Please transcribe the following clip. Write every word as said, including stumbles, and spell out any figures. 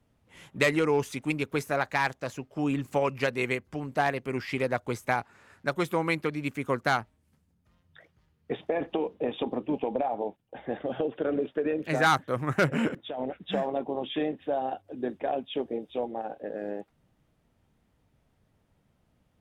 degli orossi, quindi è questa la carta su cui il Foggia deve puntare per uscire da, questa, da questo momento di difficoltà. Esperto e soprattutto bravo, oltre all'esperienza, esatto. c'ha, una, c'ha una conoscenza del calcio che insomma eh,